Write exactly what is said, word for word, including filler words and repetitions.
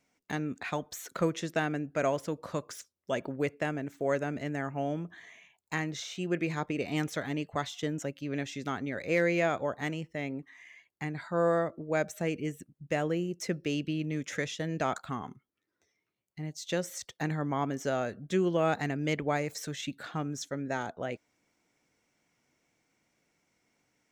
and helps coaches them and but also cooks like with them and for them in their home. And she would be happy to answer any questions, like even if she's not in your area or anything. And her website is belly to baby nutrition dot com. And it's just, and her mom is a doula and a midwife. So she comes from that like